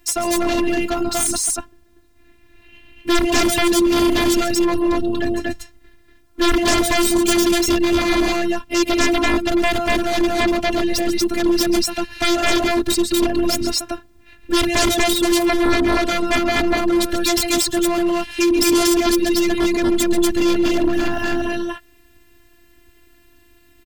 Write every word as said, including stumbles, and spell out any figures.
Sauvailikan kanssa. Viljaisen suomalaislaisuudet. Viljaisen suomalaisen laaja, eikä näitä määrällisesti tukemisesta, rahoituksesta. Viljaisen suomalaisen keskustelua, ihmisiä ja kokemuksia teille äärellä.